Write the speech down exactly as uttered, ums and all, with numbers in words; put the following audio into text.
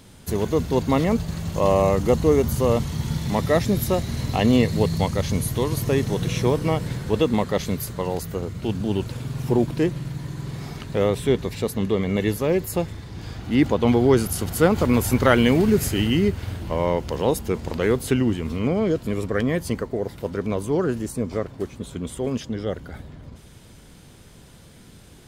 Вот этот вот момент э, готовится макашница. Они, вот макашница тоже стоит, вот еще одна. Вот эта макашница, пожалуйста, тут будут фрукты. Э, все это в частном доме нарезается. И потом вывозится в центр, на центральной улице. И, э, пожалуйста, продается людям. Но это не возбраняется, никакого Роспотребнадзора. Здесь нет, жарко, очень сегодня солнечно и жарко.